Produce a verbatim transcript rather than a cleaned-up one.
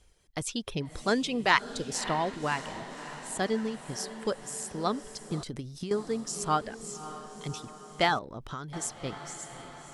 As he came plunging back to the stalled wagon, suddenly his foot slumped into the yielding sawdust, and he fell upon his face.